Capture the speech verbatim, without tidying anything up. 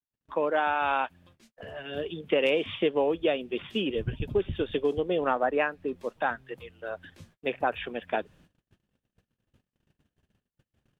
ancora eh, interesse, voglia a investire, perché questo secondo me è una variante importante nel, nel calciomercato.